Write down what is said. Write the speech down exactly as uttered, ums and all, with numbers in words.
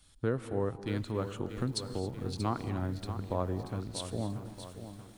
Therefore, the intellectual principle is not united to the body as its form.